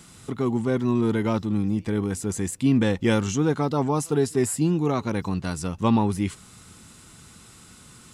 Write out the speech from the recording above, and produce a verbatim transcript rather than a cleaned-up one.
că Guvernul Regatului Unit trebuie să se schimbe, iar judecata voastră este singura care contează. V-am auzit.